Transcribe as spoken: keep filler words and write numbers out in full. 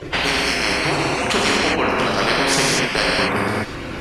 Muchos oportunos también conseguidos.